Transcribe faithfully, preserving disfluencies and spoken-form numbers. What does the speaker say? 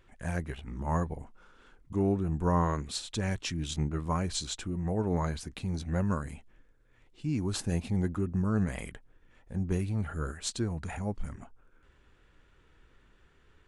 agate and marble, gold and bronze, statues and devices to immortalize the king's memory. He was thanking the good mermaid and begging her still to help him.